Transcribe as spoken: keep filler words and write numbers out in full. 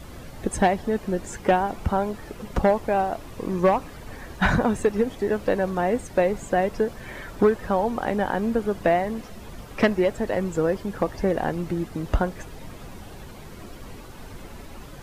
bezeichnet mit Ska, Punk, Polka, Rock. Außerdem steht auf deiner MySpace-Seite, wohl kaum eine andere Band kann derzeit einen solchen Cocktail anbieten. Punk